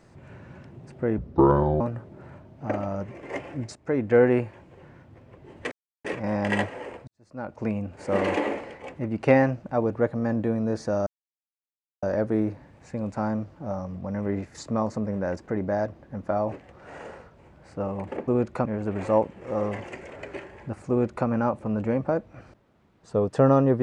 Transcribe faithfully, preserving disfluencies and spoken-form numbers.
It's pretty brown. Uh, it's pretty dirty, and it's just not clean. So if you can, I would recommend doing this uh, every single time um, whenever you smell something that's pretty bad and foul. So fluid come here's the result of the fluid coming out from the drain pipe. So turn on your